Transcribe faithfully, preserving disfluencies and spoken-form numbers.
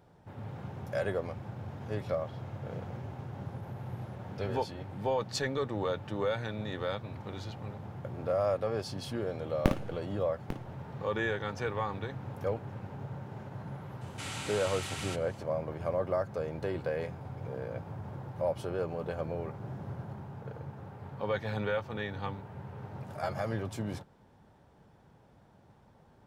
Ja, det gør man. Helt klart. Det vil hvor, jeg sige. Hvor tænker du, at du er henne i verden på det tidspunkt? Jamen, der, der vil jeg sige Syrien eller, eller Irak. Og det er garanteret varmt, ikke? Jo. Det er højst sandsynligt rigtig varmt, og vi har nok lagt der i en del dage øh, og observeret mod det her mål. Og hvad kan han være for en, ham? Jamen, han vil jo typisk